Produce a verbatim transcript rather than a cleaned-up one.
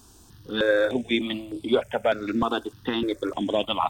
هو من يعتبر المرض الثاني بالأمراض العصبية